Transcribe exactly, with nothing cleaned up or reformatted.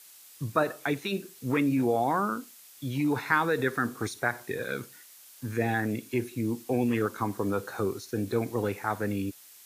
But I think when you are, you have a different perspective than if you only are come from the coast and don't really have any